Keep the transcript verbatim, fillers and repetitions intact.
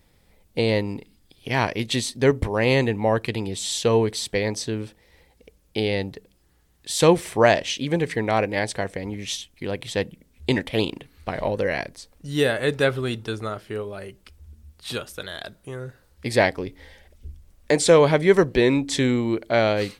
And yeah, it just, their brand and marketing is so expansive and so fresh. Even if you're not a NASCAR fan, you're just, you're like you said, entertained by all their ads. Yeah, it definitely does not feel like just an ad, you know? Exactly. And so have you ever been to a